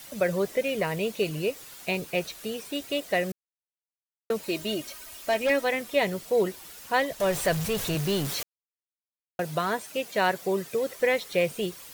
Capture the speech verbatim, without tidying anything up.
बढ़ोतरी लाने के लिए एन एच पी सी के कर्मचारियों के बीच पर्यावरण के अनुकूल फल और सब्जी के बीज और बांस के चारकोल टूथब्रश जैसी